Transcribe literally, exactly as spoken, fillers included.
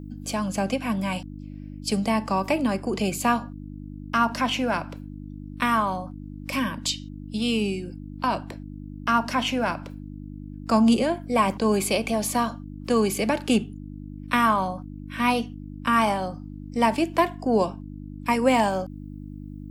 Trong giao tiếp hàng ngày, chúng ta có cách nói cụ thể sau. I'll catch you up. I'll catch you up. I'll catch you up. Có nghĩa là tôi sẽ theo sau, tôi sẽ bắt kịp. I'll hay I'll là viết tắt của I will.